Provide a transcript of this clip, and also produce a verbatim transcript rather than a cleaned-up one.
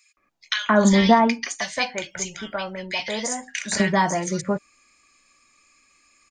El mosaic està fet principalment de pedres rosades i fosques.